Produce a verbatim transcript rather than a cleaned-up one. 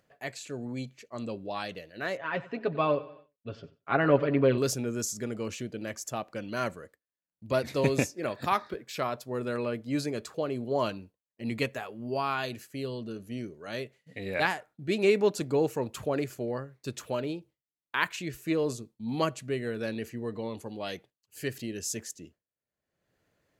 extra reach on the wide end. And I, I think about, listen, I don't know if anybody listening to this is going to go shoot the next Top Gun Maverick, but those, you know, cockpit shots where they're like using a twenty-one and you get that wide field of view, right? Yeah. That being able to go from twenty-four to twenty actually feels much bigger than if you were going from like fifty to sixty.